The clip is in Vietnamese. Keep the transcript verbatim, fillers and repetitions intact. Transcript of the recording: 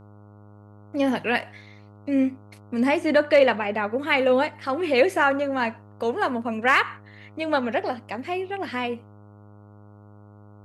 Nhưng thật ra ừm, mình thấy Sudoku là bài đầu cũng hay luôn ấy. Không hiểu sao nhưng mà cũng là một phần rap, nhưng mà mình rất là cảm thấy rất là hay.